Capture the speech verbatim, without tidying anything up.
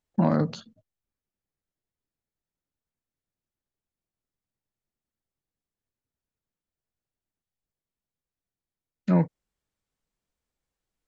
Ouais, ok. Ok.